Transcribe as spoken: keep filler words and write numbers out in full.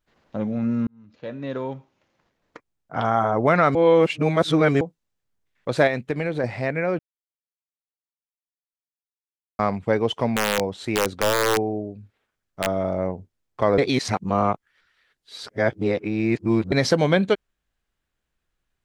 ¿Algún género? Ah, bueno, ambos Numa Sugami. O sea, en términos de género, um, juegos como C S G O, uh, Call of Duty, Sama, en ese momento